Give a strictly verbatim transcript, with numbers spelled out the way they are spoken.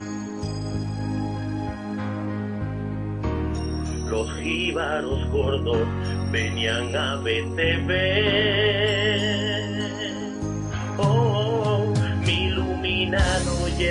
Los jíbaros gordos venían a verte ver. Oh, oh, oh, mi iluminado.